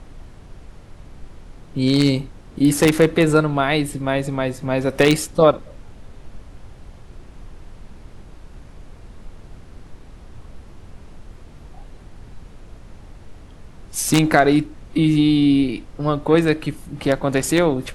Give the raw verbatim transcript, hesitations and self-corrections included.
E isso aí foi pesando mais, mais e mais, mais até estourar. Sim, cara, e, e uma coisa que, que aconteceu,